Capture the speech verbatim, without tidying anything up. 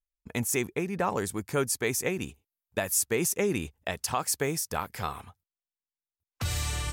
and save eighty dollars with code space eighty. That's space eighty at Talkspace dot com.